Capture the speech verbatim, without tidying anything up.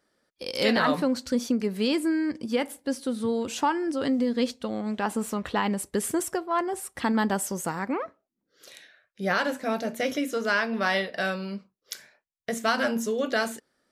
in genau. Anführungsstrichen gewesen. Jetzt bist du so schon so in die Richtung, dass es so ein kleines Business geworden ist. Kann man das so sagen? Ja, das kann man tatsächlich so sagen, weil ähm, es war dann so, dass